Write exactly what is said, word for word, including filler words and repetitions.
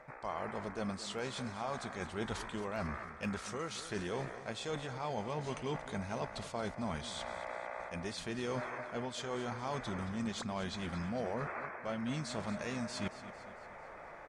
part of a demonstration how to get rid of Q R M. In the first video I showed you how a Wellbrook loop can help to fight noise. In this video I will show you how to diminish noise even more by means of an A N C.